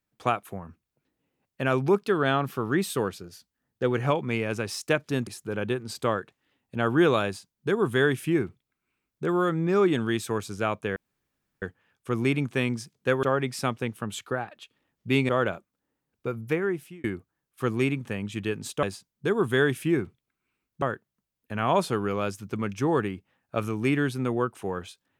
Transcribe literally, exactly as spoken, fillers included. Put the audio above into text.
platform. And I looked around for resources that would help me as I stepped into that I didn't start. And I realized there were very few. There were a million resources out there for leading things that were starting something from scratch, being a startup, but very few for leading things you didn't start. There were very few. And I also realized that the majority of the leaders in the workforce